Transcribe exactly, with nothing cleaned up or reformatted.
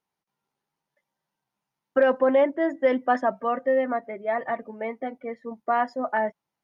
Proponentes del pasaporte de material argumentan que es un paso hacia